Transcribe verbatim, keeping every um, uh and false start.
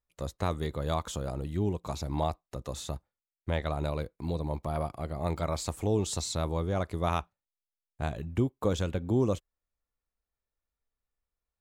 tuossa tämän viikon jakso jäänyt julkaisematta. Tuossa meikäläinen oli muutaman päivän aika ankarassa flunssassa ja voi vieläkin vähän äh, dukkoiselta kuulostaa.